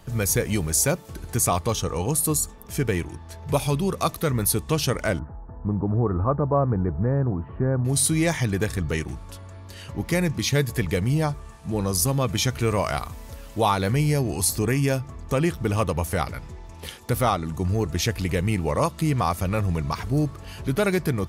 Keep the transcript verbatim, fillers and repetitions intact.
مساء يوم السبت تسعة عشر أغسطس في بيروت بحضور أكثر من ستة عشر ألف من جمهور الهضبة من لبنان والشام والسياح اللي داخل بيروت، وكانت بشهادة الجميع منظمة بشكل رائع وعالمية وأسطورية تليق بالهضبة فعلا. تفاعل الجمهور بشكل جميل وراقي مع فنانهم المحبوب لدرجة أنه